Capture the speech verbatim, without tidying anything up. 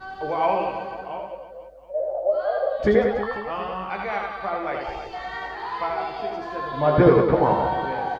Well, all, all. Ten? Um, I got probably like five, six or seven. My dude, come on. Yeah.